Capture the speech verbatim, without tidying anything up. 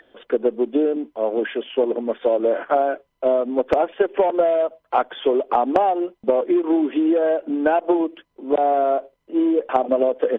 افتاده بودیم آغوش صلح و مصالحه. متاسفانه عکس العمل با این روحیه نبود و این حملات